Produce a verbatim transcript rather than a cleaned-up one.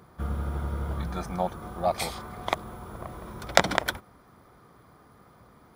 it does not rattle.